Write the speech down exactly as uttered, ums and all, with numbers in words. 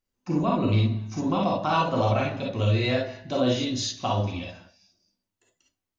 Probablement formava part de la branca plebea de la gens Clàudia.